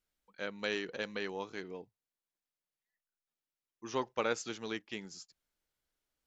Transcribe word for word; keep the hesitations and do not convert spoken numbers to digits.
é meio, é meio horrível. O jogo parece dois mil e quinze.